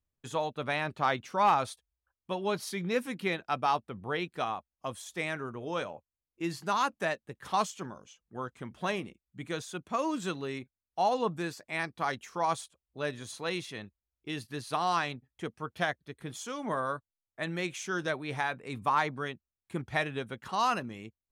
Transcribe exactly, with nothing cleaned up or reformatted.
result of antitrust. But what's significant about the breakup of Standard Oil is not that the customers were complaining, because supposedly all of this antitrust legislation is designed to protect the consumer and make sure that we have a vibrant, competitive economy.